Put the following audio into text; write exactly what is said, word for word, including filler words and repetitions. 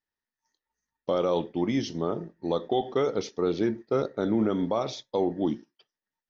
Per al turisme, la coca es presenta en un envàs al buit.